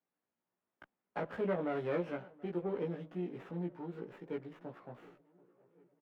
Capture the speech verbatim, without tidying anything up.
Après leur mariage, Pedro Henrique et son épouse s'établissent en France.